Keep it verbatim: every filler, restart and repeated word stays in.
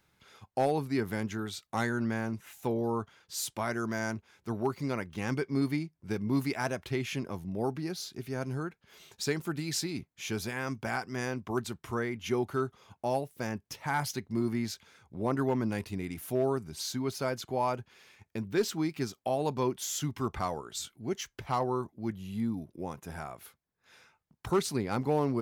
All of the Avengers, Iron Man, Thor, Spider-Man, they're working on a Gambit movie, the movie adaptation of Morbius, if you hadn't heard. Same for D C. Shazam, Batman, Birds of Prey, Joker, all fantastic movies. Wonder Woman nineteen eighty-four, The Suicide Squad. And this week is all about superpowers. Which power would you want to have? Personally, I'm going with